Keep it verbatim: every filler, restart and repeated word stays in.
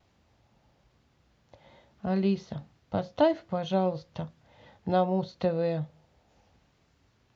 алиса поставь пожалуйста на муз тв